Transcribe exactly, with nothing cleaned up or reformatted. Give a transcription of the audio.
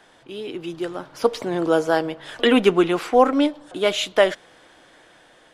и видела собственными глазами. Люди были в форме. Я считаю,